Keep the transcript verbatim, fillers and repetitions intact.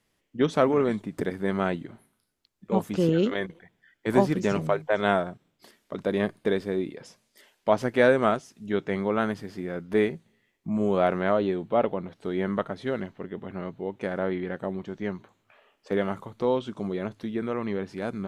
Yo salgo el veintitrés de mayo, Ok, oficialmente. Es decir, ya no falta oficialmente. nada. Faltarían trece días. Pasa que además yo tengo la necesidad de mudarme a Valledupar cuando estoy en vacaciones, porque pues no me puedo quedar a vivir acá mucho tiempo. Sería más costoso y como ya no estoy yendo a la universidad, no